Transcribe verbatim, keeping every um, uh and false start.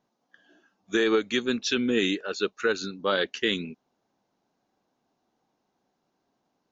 They were given to me as a present by a king.